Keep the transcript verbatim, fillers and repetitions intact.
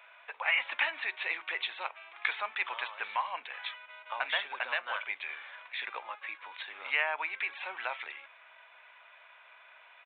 Well, it depends who, who pitches up, because some people oh, just demand it. Oh, and then, and then what do we do? I should have got my people to... Uh... Yeah, well, you've been so lovely.